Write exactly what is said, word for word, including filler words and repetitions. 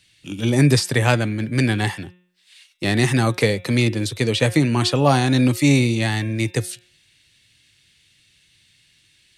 الاندستري هذا من مننا احنا يعني احنا اوكي كوميديانز وكذا وشايفين ما شاء الله يعني انه في يعني تف